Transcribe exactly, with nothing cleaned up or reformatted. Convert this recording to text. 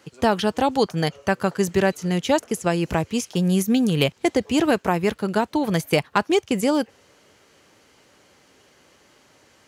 также отработаны, так как избирательные участки своей прописки не изменили. Это первая проверка готовности. Отметки делают